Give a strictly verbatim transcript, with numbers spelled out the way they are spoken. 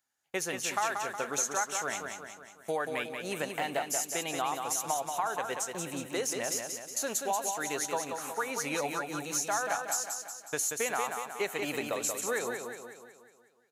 is in charge of the restructuring. Ford may even end up spinning off a small part of its E V business, since Wall Street is going crazy over E V startups. The spin-off, if it even goes through,